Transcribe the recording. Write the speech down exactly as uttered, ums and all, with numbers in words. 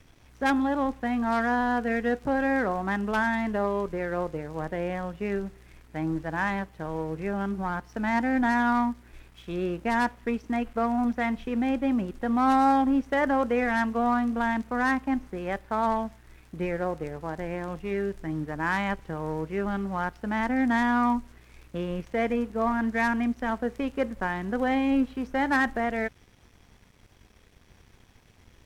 Some little thing or other to put her old man blind. Oh dear, oh dear, what ails you? Things that I have told you, and what's the matter now? She got three snake bones, and she made him eat them all. He said, oh dear, I'm going blind, for I can't see at all. Dear, oh dear, what ails you? Things that I have told you, and what's the matter now? He said he'd go and drown himself if he could find the way. She said, I'd better